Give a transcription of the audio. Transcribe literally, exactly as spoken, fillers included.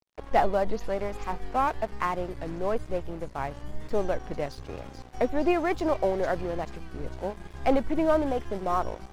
that legislators have thought of adding a noise-making device to alert pedestrians. If you're the original owner of your electric vehicle, and depending on the make and model,